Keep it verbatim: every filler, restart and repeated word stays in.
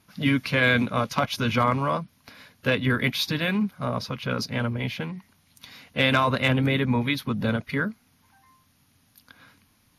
you can uh, touch the genre that you're interested in, uh, such as animation, and all the animated movies would then appear.